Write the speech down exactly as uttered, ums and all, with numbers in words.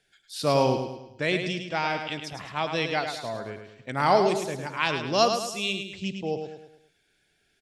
So they deep dive into how they got started. And I always say that I love seeing people